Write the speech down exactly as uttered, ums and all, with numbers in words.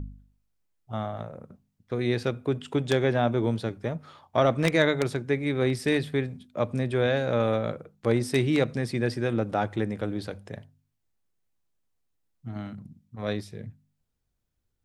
हाँ, तो ये सब कुछ कुछ जगह जहाँ पे घूम सकते हैं हम। और अपने क्या क्या कर सकते हैं कि वहीं से फिर अपने जो है अ, वहीं से ही अपने सीधा सीधा लद्दाख के लिए निकल भी सकते हैं। हम्म, वहीं से।